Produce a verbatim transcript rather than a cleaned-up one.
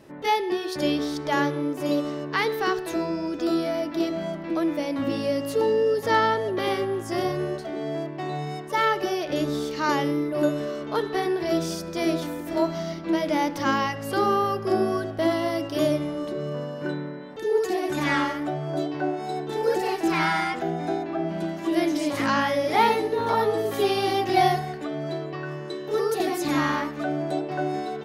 Wenn ich dich dann seh, einfach zu dir geb, und wenn wir zusammen sind, sage ich Hallo und bin richtig froh, weil der Tag so gut beginnt. Guten Tag, guten Tag, wünsch ich allen und viel Glück. Guten Tag,